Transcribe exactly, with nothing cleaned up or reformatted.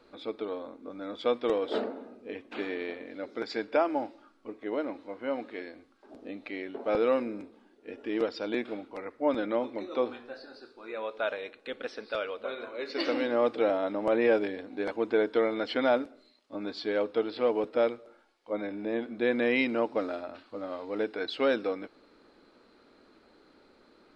nosotros, donde nosotros este, nos presentamos, porque bueno, confiamos que en que el padrón este, iba a salir como corresponde, ¿no? ¿Con qué Con documentación todo. se podía votar? ¿Qué presentaba el votante? Bueno, esa también es otra anomalía de, de la Junta Electoral Nacional, donde se autorizó a votar con el D N I, no con la, con la boleta de sueldo, donde